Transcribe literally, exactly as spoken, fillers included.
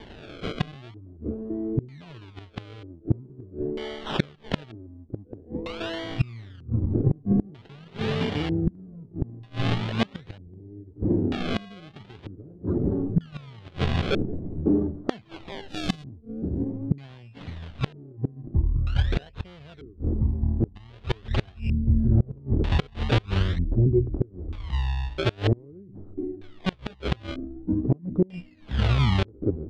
Comical and